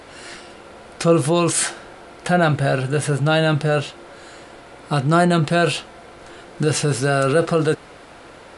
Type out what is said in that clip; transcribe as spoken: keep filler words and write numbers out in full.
twelve volts, ten ampere. This is nine ampere. At nine ampere, this is the ripple that